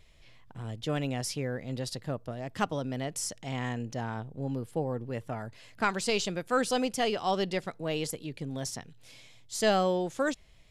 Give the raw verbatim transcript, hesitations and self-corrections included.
uh, joining us here in just a couple, a couple of minutes, and uh, we'll move forward with our conversation. But first, let me tell you all the different ways that you can listen. So first,